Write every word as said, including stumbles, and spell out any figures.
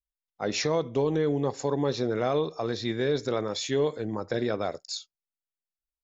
Això dóna una forma general a les idees de la nació en matèria d'arts.